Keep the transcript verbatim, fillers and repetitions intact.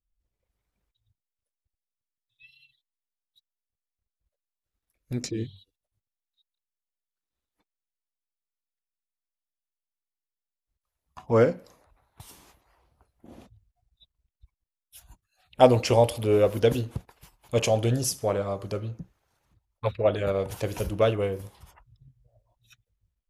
Ok. Ouais. Ah, donc tu rentres de Abu Dhabi. Ouais, tu rentres de Nice pour aller à Abu Dhabi. Non, pour aller à... T'habites à Dubaï, ouais.